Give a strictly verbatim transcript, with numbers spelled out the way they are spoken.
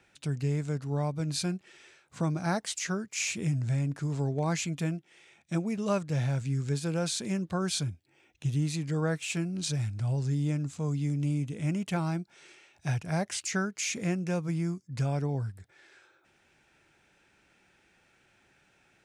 Mister David Robinson from Axe Church in Vancouver, Washington, and we'd love to have you visit us in person. Get easy directions and all the info you need anytime at axe church n w dot org.